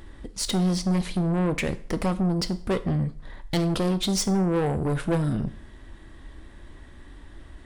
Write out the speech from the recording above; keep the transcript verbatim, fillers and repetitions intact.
John his nephew Mordred the government of Britain and engages in a war with Rome.